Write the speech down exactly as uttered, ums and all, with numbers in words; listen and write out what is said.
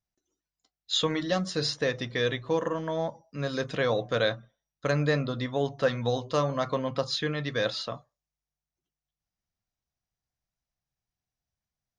Somiglianze estetiche ricorrono nelle tre opere, prendendo di volta in volta una connotazione diversa.